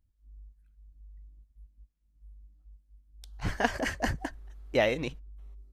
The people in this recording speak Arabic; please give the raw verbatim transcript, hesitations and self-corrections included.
يا عيني.